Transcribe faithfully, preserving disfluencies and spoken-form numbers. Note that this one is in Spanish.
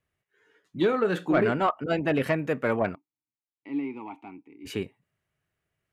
Yo lo descubrí... Bueno, no, no inteligente, pero bueno. He leído bastante. Y... Sí.